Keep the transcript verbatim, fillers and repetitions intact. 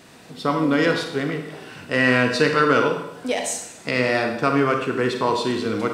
Some know yes, Jamie. And Saint Clair Middle. Yes. And tell me about your baseball season and what